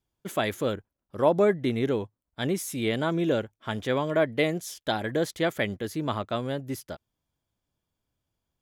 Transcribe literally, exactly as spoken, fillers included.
Pfeiffer, Robert डिनिरो आनी Siena Miller हांचे वांगडा डॅन्स स्टारडस्ट ह्या फॅन्टसी महाकाव्यांत दिसता.